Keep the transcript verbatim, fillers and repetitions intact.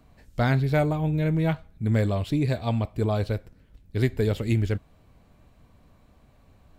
pään sisällä ongelmia, niin meillä on siihen ammattilaiset. Ja sitten jos on ihmisen